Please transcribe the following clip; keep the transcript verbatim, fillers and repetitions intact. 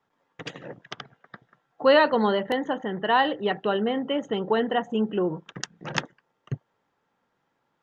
Juega como defensa central y actualmente se encuentra sin club.